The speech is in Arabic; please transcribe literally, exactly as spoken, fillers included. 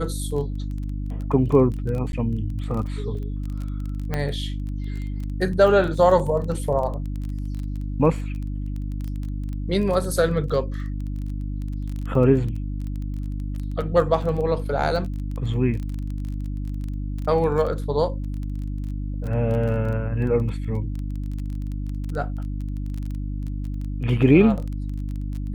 الصوت. كونكورد هي اصلا سرعة الصوت. ماشي. ايه الدولة اللي تعرف بأرض الفراعنة؟ مصر. مين مؤسس علم الجبر؟ خوارزمي. أكبر بحر مغلق في العالم؟ قزوين. أول رائد فضاء؟ آه... نيل أرمسترونج. لا. جيجرين.